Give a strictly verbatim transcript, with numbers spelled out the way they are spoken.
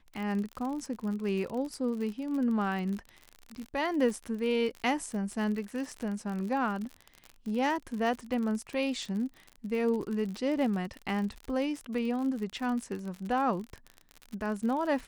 and consequently also the human mind depends to the essence and existence on God, yet that demonstration, though legitimate and placed beyond the chances of doubt, does not